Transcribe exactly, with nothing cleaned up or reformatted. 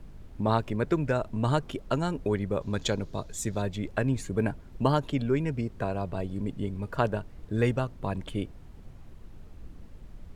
ꯃꯍꯥꯛꯀꯤ ꯃꯇꯨꯡꯗ ꯃꯍꯥꯛꯀꯤ ꯑꯉꯥꯡ ꯑꯣꯏꯔꯤꯕ ꯃꯆꯥꯅꯨꯄꯥ ꯁꯤꯚꯥꯖꯤ ꯑꯅꯤꯁꯨꯕꯅ ꯃꯍꯥꯛꯀꯤ ꯂꯣꯏꯅꯕꯤ ꯇꯥꯔꯥꯕꯥꯏꯒꯤ ꯃꯤꯠꯌꯦꯡ ꯃꯈꯥꯗ ꯂꯩꯕꯥꯛ ꯄꯥꯟꯈꯤ꯫